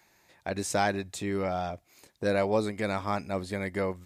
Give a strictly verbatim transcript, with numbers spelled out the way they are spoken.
I decided to uh, that I wasn't going to hunt and I was going to go